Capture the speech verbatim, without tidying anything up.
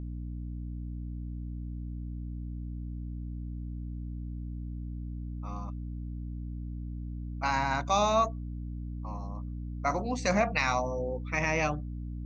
Ờ, bà có ờ, bà có muốn self-help nào hay hay không?